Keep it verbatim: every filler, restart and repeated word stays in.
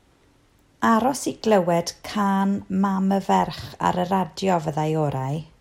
Aros i glywed cân mam y ferch ar y radio fyddai orau.